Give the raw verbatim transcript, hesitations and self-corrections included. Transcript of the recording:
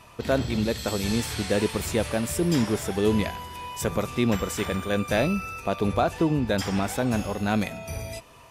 Hutan Imlek tahun ini sudah dipersiapkan seminggu sebelumnya, seperti membersihkan kelenteng, patung-patung, dan pemasangan ornamen.